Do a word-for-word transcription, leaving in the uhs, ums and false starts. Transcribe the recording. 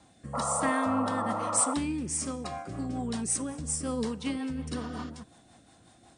The samba that swings so cool and sways so gentle.